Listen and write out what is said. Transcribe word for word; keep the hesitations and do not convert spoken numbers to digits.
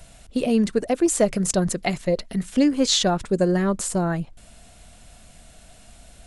He aimed with every circumstance of effort and flew his shaft with a loud sigh.